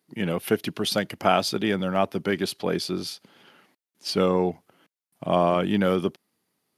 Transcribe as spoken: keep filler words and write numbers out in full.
you know, fifty percent capacity, and they're not the biggest places. So, uh, you know, the